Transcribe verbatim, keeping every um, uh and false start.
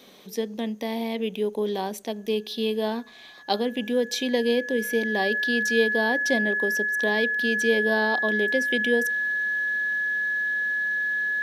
खूबसूरत बनता है। वीडियो को लास्ट तक देखिएगा। अगर वीडियो अच्छी लगे तो इसे लाइक कीजिएगा, चैनल को सब्सक्राइब कीजिएगा और लेटेस्ट वीडियोस